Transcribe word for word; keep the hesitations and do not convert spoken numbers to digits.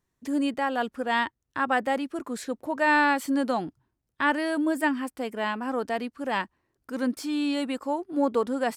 धोनि दालालफोरा आबादारिफोरखौ सोबख'गासिनो दं आरो मोजां हास्थायग्रा भारतारिफोरा गोरोन्थियै बेखौ मदद होगासिनो!